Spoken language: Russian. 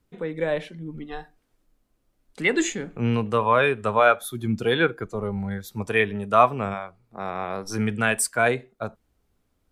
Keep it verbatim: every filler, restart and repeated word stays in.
поиграешь ли у меня? Следующую? Ну, давай, давай обсудим трейлер, который мы смотрели недавно, uh, The Midnight Sky от